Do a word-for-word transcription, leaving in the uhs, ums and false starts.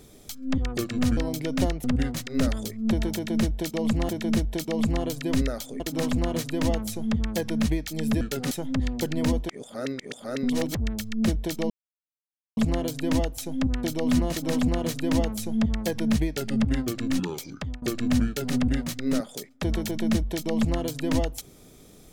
Для танца бит нахуй. Ты, ты, ты, ты, ты, ты должна, ты, ты, ты, ты должна раздев нахуй. Ты должна раздеваться. Этот бит не сделается. Под него ты Юхан, Юхан. Ты, ты должна раздеваться. Ты должна, ты должна раздеваться. Этот бит, этот бит, этот нахуй. Этот бит, этот бит нахуй. Ты, ты, ты, ты, ты, ты должна раздеваться.